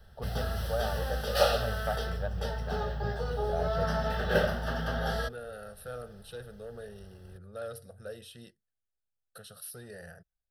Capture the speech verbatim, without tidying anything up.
كنت شويه عليه بس ما ينفعش يغني انا فعلا شايف ان هو ما ي- لا يصلح لاي شيء كشخصيه يعني.